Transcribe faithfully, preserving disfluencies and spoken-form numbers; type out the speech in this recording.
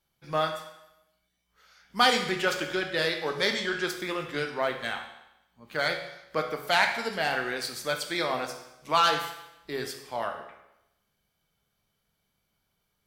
month. It might even be just a good day, or maybe you're just feeling good right now, okay? But the fact of the matter is, is let's be honest, life is hard.